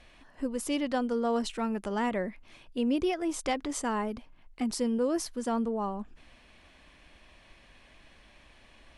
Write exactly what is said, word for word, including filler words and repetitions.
who was seated on the lowest rung of the ladder, immediately stepped aside, and soon Louis was on the wall.